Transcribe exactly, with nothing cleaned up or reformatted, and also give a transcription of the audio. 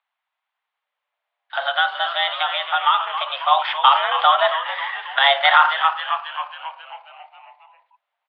Also das, das werde ich auf jeden Fall machen, finde ich auch spannend, oder? Weil der hat...